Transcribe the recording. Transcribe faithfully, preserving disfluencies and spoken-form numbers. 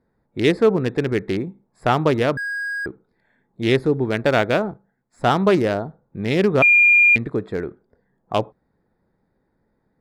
ఏసోబు నెత్తిన పెట్టి సాంబయ్య ఏసోబు వెంటరాగా సాంబయ్య నేరుగా ఇంటికొచ్చాడు.